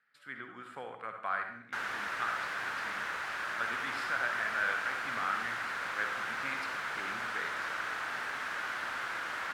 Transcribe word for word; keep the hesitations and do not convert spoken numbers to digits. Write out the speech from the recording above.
ville udfordre Biden i demokratisk politik, og det viste sig, at han havde rigtig mange republikanske penge bag.